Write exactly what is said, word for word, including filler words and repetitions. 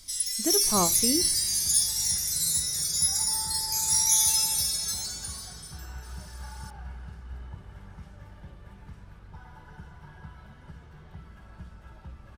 Is it a party?